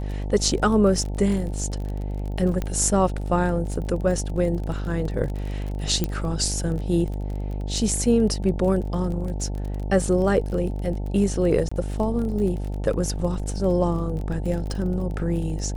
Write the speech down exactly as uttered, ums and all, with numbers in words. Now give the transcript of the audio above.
that she almost danced, and with the soft violence of the west wind behind her, as she crossed some heath, she seemed to be borne onwards as lightly and easily as the fallen leaf that was wafted along by the autumnal breeze.